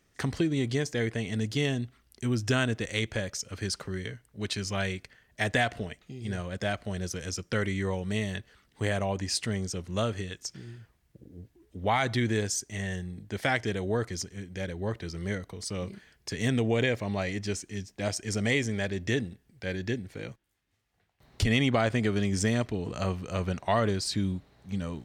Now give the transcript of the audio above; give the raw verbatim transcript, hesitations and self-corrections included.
completely against everything. And again, it was done at the apex of his career, which is like at that point, mm-hmm. you know, at that point as a, as a thirty year old man who had all these strings of love hits, mm-hmm. why do this? And the fact that it worked is that it worked is a miracle. So mm-hmm. to end the what if, I'm like, it just, it's, that's, it's amazing that it didn't, that it didn't fail. Can anybody think of an example of, of an artist who, you know,